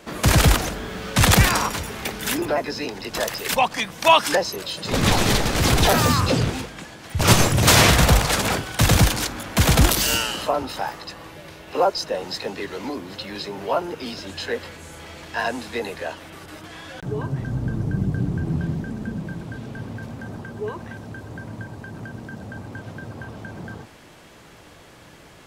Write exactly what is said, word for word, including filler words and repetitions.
New magazine detected. Fucking fuck! Message to you. Fun fact. Bloodstains can be removed using one easy trick and vinegar. Walk. Walk.